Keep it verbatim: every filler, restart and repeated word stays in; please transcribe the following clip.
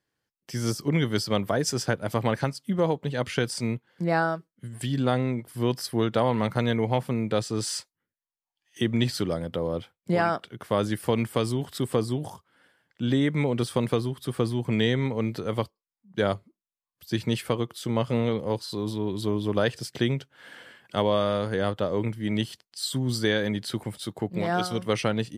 dieses Ungewisse, man weiß es halt einfach, man kann es überhaupt nicht abschätzen. Ja. Wie lang wird es wohl dauern? Man kann ja nur hoffen, dass es eben nicht so lange dauert. Ja. Und quasi von Versuch zu Versuch leben und es von Versuch zu Versuch nehmen und einfach, ja, sich nicht verrückt zu machen, auch so, so, so, so leicht es klingt. Aber ja, da irgendwie nicht zu sehr in die Zukunft zu gucken. Ja. Und es wird wahrscheinlich